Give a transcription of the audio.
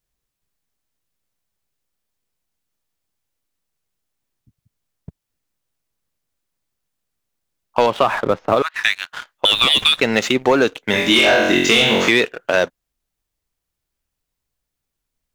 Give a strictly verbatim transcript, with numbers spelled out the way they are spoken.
هو صح، بس هقول لك حاجه. هو بيقول لك ان في بولت من دقيقه لدقيقتين، وفي